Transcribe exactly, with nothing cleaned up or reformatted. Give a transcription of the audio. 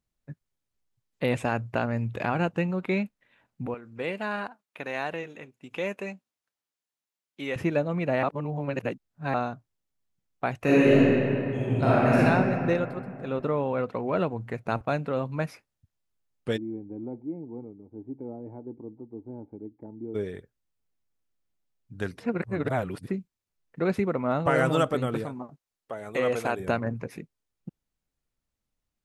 Exactamente. Ahora tengo que volver a crear el, el tiquete y decirle, no, mira, ya pongo un home para este día. La vaina será vender el otro, el otro, el otro vuelo porque está para dentro de dos meses. Pero y venderlo aquí, bueno, no sé si te va a dejar de pronto entonces hacer el cambio de, del Sí, creo, creo- creo que luz. sí. Creo que sí, pero me van a cobrar Pagando como una veinte mil pesos penalidad. más. Pagando una penalidad. Exactamente, sí.